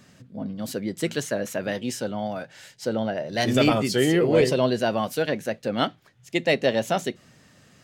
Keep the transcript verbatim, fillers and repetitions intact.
en Union soviétique, là, ça, ça varie selon, euh, selon la, l'année. Les aventures. Oui, ouais. selon les aventures, exactement. Ce qui est intéressant, c'est que